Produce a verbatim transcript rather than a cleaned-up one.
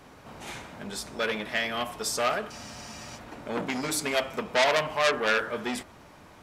and just letting it hang off the side. And we'll be loosening up the bottom hardware of these